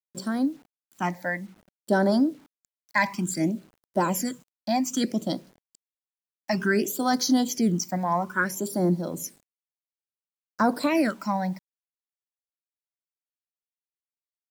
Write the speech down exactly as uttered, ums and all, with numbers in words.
Tyne, Thetford, Dunning, Atkinson, Bassett, and Stapleton. A great selection of students from all across the Sandhills. Our coyote calling